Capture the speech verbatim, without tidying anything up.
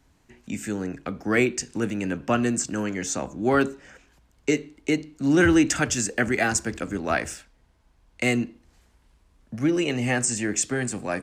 you feeling a great, living in abundance, knowing your self-worth. It it literally touches every aspect of your life and really enhances your experience of life.